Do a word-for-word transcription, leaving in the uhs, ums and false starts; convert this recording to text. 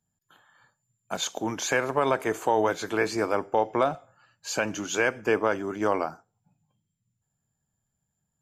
Es conserva la que fou església del poble, Sant Josep de Valloriola.